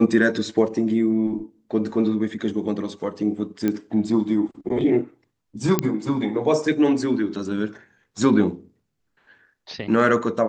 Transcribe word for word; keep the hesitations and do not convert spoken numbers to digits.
direto o Sporting e o... Quando, quando o Benfica jogou contra o Sporting, vou dizer que me desiludiu. Desiludiu, desiludiu. Não posso dizer que não me desiludiu, estás a ver? Desiludiu. Sim. Não era o que eu estava